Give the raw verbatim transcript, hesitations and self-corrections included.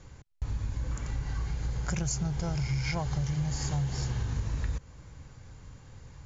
краснодар жака ренессанс